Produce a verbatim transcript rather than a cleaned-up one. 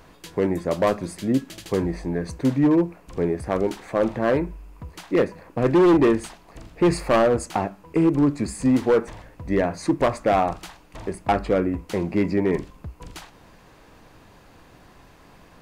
when he's about to sleep, when he's in the studio, when he's having fun time. Yes, by doing this, his fans are able to see what their superstar is actually engaging in.